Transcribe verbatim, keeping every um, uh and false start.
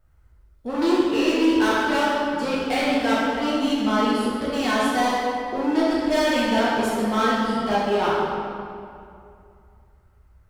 उ'नें एह् बी आखेआ जे हेलीकाप्टरें गी मारी सुट्टने आस्तै उन्नत हथ्यारें दा इस्तेमाल कीता गेआ।